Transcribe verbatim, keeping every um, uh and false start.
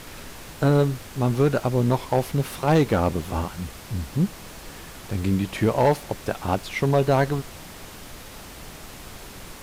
Ähm, man würde aber noch auf eine Freigabe warten. Mhm. Dann ging die Tür auf, ob der Arzt schon mal da gewesen